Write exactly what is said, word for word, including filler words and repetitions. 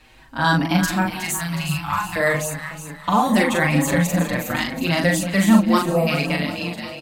Um, and talking to so many authors, all their journeys are so different. You know, there's there's no one way to get an agent.